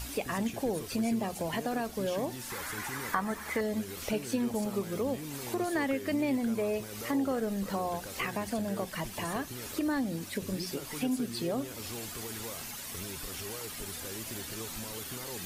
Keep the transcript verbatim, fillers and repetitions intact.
않고 지낸다고 하더라고요. 아무튼 백신 공급으로 코로나를 끝내는데 한 걸음 더 다가서는 것 같아 희망이 조금씩 생기지요.